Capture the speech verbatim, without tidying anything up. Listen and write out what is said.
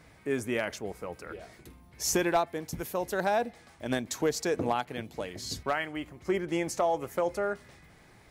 is the actual filter. Yeah. Sit it up into the filter head and then twist it and lock it in place. Ryan, we completed the install of the filter.